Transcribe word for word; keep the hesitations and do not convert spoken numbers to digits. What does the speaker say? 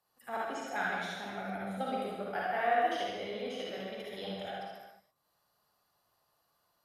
აპის კამეშთან, მაგრამ ზომით უფრო პატარაა და შეფერილია შეფერილი ტყიან კალით.